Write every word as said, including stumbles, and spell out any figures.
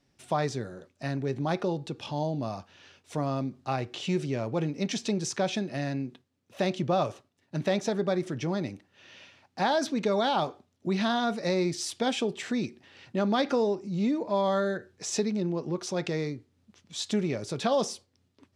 Pfizer and with Michael De Palma from IQVIA. What an interesting discussion, and thank you both. And thanks everybody for joining. As we go out, we have a special treat. Now, Michael, you are sitting in what looks like a studio. So tell us